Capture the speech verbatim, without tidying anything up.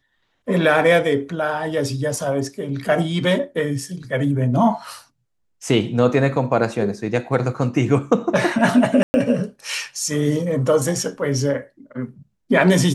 El área de playas y ya sabes que el Caribe es el Caribe, ¿no? Sí, no tiene comparación, estoy de acuerdo contigo. Sí, entonces pues eh, ya necesitamos